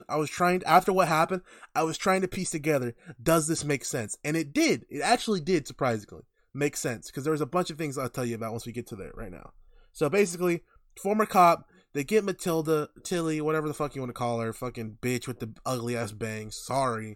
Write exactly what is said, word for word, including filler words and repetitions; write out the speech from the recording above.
I was trying, after what happened, I was trying to piece together, does this make sense? And it did. It actually did, surprisingly, make sense. Because there was a bunch of things I'll tell you about once we get to there right now. So basically, former cop, they get Matilda, Tilly, whatever the fuck you want to call her, fucking bitch with the ugly ass bangs. Sorry.